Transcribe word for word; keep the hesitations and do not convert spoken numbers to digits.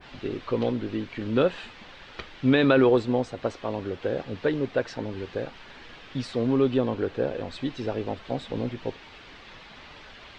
des commandes de véhicules neufs, mais malheureusement ça passe par l'Angleterre, on paye nos taxes en Angleterre, ils sont homologués en Angleterre et ensuite ils arrivent en France au nom du propriétaire.